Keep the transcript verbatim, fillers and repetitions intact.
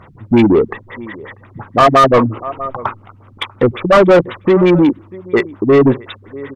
did it. Um, as far as city, it is